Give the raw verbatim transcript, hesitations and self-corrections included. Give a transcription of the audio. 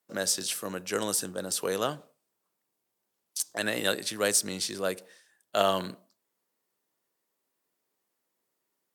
message from a journalist in Venezuela. And you know, she writes to me and she's like, um,